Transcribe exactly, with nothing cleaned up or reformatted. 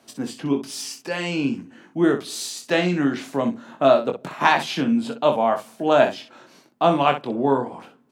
is to abstain. We're abstainers from uh, the passions of our flesh, unlike the world.